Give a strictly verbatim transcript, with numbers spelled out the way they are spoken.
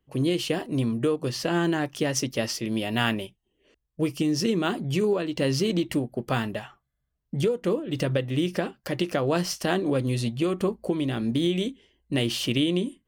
kunyesha ni mdogo sana kiasi cha asilimia nane. Wiki nzima jua litazidi tu kupanda. Joto litabadilika katika wastani wa nyuzi joto kumi na mbili na ishirini